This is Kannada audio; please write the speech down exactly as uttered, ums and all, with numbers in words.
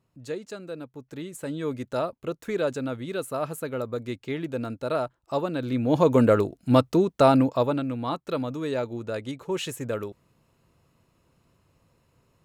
ಜೈಚಂದನ ಪುತ್ರಿ ಸಂಯೋಗಿತಾ ಪೃಥ್ವಿರಾಜನ ವೀರಸಾಹಸಗಳ ಬಗ್ಗೆ ಕೇಳಿದ ನಂತರ ಅವನಲ್ಲಿ ಮೋಹಗೊಂಡಳು ಮತ್ತು ತಾನು ಅವನನ್ನು ಮಾತ್ರ ಮದುವೆಯಾಗುವುದಾಗಿ ಘೋಷಿಸಿದಳು.